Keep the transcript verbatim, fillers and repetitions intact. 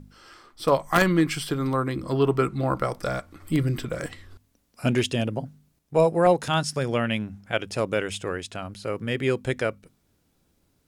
So I'm interested in learning a little bit more about that even today. Understandable. Well, we're all constantly learning how to tell better stories, Tom. So maybe you'll pick up